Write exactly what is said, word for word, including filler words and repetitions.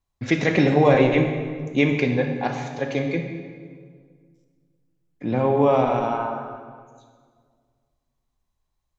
في تراك اللي هو يم... يمكن ده، عارف تراك يمكن؟ اللي هو